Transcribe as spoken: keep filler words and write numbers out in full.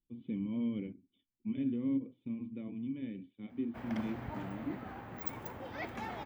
você mora, o melhor são os da Unimed, sabe? Eles são meio caros,